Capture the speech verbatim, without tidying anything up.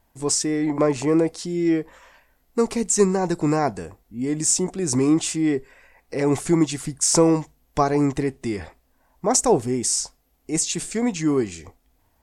você imagina que não quer dizer nada com nada, e ele simplesmente é um filme de ficção para entreter. Mas talvez este filme de hoje